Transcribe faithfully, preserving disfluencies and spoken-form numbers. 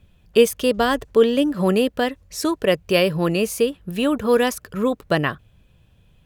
इसके बाद पुल्लिंग होने पर सु प्रत्यय होने से व्यूढोरस्कः रूप बना।